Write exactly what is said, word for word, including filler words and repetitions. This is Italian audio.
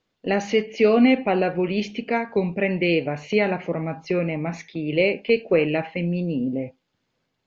La sezione pallavolistica comprendeva sia la formazione maschile che quella femminile.